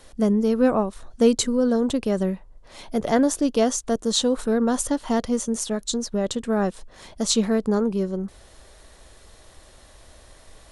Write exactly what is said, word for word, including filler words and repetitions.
Then they were off, they two alone together, and Annesley guessed that the chauffeur must have had his instructions where to drive, as she heard none given.